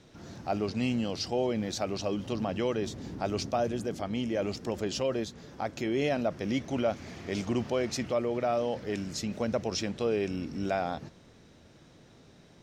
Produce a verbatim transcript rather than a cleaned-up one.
a los niños, jóvenes, a los adultos mayores, a los padres de familia, a los profesores, a que vean la película. El Grupo Éxito ha logrado el cincuenta por ciento de la